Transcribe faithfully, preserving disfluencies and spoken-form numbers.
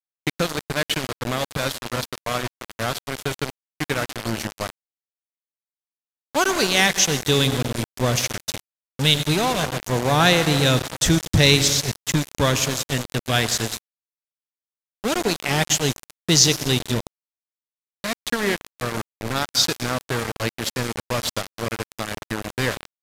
because of the connection with the mouth pass to the rest of the body, the osmotic system, you can actually lose your breath. What are we actually doing when we brush our teeth? I mean, we all have a variety of toothpaste and toothbrushes and devices. What are we actually physically doing? Bacteria are not sitting out there like you're standing at the bus stop one at a time here and there.